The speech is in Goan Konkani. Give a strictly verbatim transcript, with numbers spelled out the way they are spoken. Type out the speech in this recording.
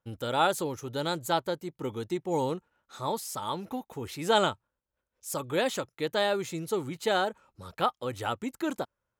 अंतराळ संशोधनांत जाता ती प्रगती पळोवन हांव सामको खोशी जालां. सगळ्या शक्यतायांविशींचो विचार म्हाका अजापीत करता.